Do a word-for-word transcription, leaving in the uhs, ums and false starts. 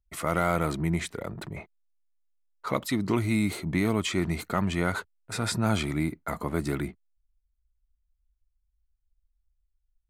farára s ministrantmi. Chlapci v dlhých, bieločiernych kamžiach sa snažili, ako vedeli.